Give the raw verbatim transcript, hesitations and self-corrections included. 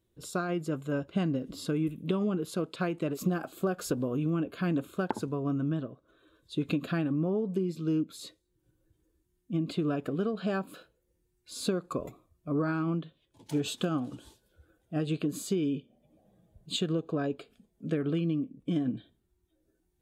sides of the pendant. So you don't want it so tight that it's not flexible. You want it kind of flexible in the middle. So you can kind of mold these loops into like a little half circle around your stone. As you can see, it should look like they're leaning in.